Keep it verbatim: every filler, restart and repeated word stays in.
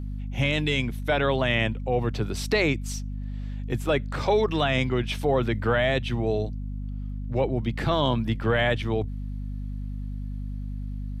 handing federal land over to the states. It's like code language for the gradual, what will become the gradual